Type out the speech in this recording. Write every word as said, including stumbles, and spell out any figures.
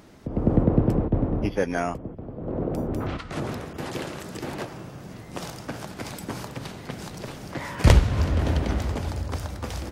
He said no.